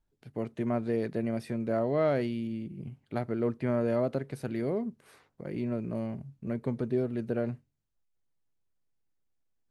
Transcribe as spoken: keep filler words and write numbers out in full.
por temas de, de animación de agua y la, la última de Avatar que salió, pf, ahí no, no, no hay competidor literal.